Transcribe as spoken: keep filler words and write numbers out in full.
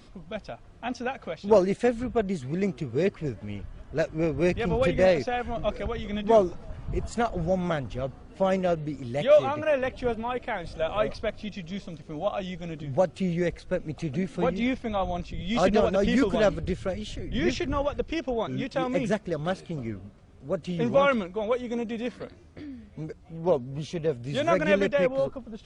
Better. Answer that question. Well, if everybody's willing to work with me, like we're working yeah, but what today. Are you gonna say everyone, okay, what are you going to do? Well, it's not a one-man job. Fine, I'll be elected. Yo, I'm going to elect you as my councillor. I expect you to do something for me. What are you going to do? What do you expect me to do for what you? What do you think I want you? You should I know what the people you could want. Have a different issue. You, you should know what the people want. You tell me. Exactly, I'm asking you. What do you Environment, want? Go on, what are you going to do different? Well, we should have these. You're not going to every day walk up the street.